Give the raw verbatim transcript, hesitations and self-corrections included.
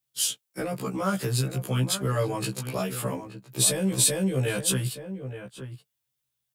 And I put markers at the points where I wanted to play from. The sound, the sound you'll now see